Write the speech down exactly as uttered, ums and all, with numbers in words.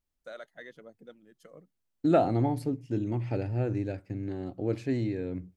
سألك حاجة شبه كده من الاتش ار؟ لا، أنا ما وصلت للمرحلة هذه، لكن آه، أول شيء آه،